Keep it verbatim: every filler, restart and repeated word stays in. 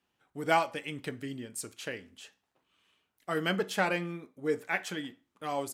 without the inconvenience of change. I remember chatting with, actually, I was